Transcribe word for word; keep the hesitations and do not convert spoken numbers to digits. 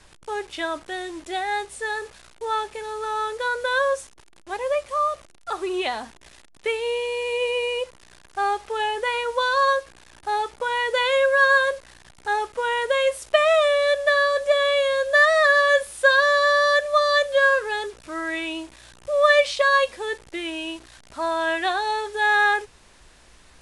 for jumping, dancing, walking along on those, what are they called? Oh yeah, feet. Up where they walk, up where they run, up where they spend all day in the sun, wandering free. Wish I could be part of